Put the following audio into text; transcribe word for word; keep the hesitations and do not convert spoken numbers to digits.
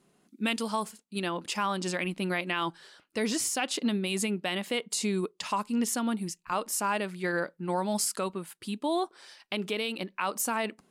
mental health, you know, challenges or anything right now, there's just such an amazing benefit to talking to someone who's outside of your normal scope of people and getting an outside